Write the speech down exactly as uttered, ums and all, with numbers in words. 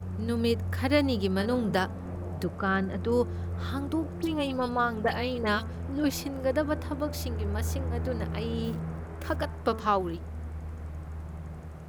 ꯅꯨꯃꯤꯠ ꯈꯔꯅꯤꯒꯤ ꯃꯅꯨꯡꯗ ꯗꯨꯀꯥꯟ ꯑꯗꯨ ꯍꯥꯡꯗꯣꯛꯇ꯭ꯔꯤꯉꯩ ꯃꯃꯥꯡꯗ ꯑꯩꯅ ꯂꯣꯏꯁꯤꯟꯒꯗꯕ ꯊꯕꯛꯁꯤꯡꯒꯤ ꯃꯁꯤꯡ ꯑꯗꯨꯅ ꯑꯩ ꯊꯀꯠꯄ ꯐꯥꯎꯔꯤ꯫